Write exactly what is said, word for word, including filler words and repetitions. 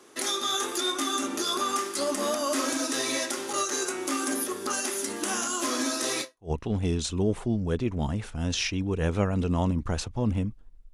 Portal, his lawful wedded wife, as she would ever and anon impress upon him,